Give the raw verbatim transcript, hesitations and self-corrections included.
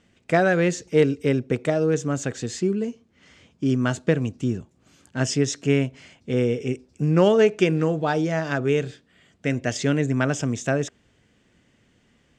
Cada vez el, el pecado es más accesible y más permitido. Así es que eh, no de que no vaya a haber tentaciones ni malas amistades.